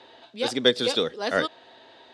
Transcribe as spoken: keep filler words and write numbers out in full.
Yep. Let's get back to the yep. story. Let's All right. look.